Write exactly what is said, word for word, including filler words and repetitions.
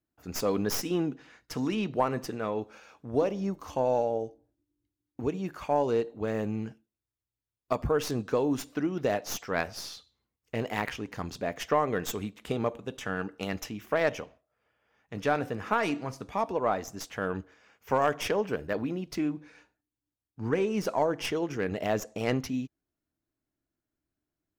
And so Nassim Taleb wanted to know, what do you call, what do you call it when a person goes through that stress and actually comes back stronger? And so he came up with the term anti-fragile. And Jonathan Haidt wants to popularize this term for our children, that we need to raise our children as anti